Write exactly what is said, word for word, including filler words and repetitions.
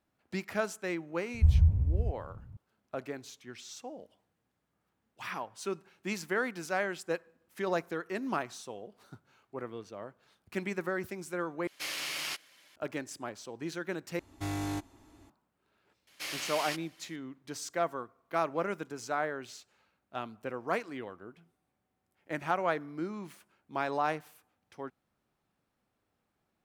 because they wage war against your soul. Wow. So these very desires that feel like they're in my soul, whatever those are, can be the very things that are waging against my soul. These are going to take. And so I need to discover, God, what are the desires um, that are rightly ordered? And how do I move my life towards